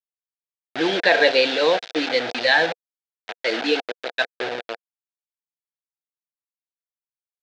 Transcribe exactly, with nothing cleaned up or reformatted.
Nunca reveló su identidad hasta el día en que fue capturado.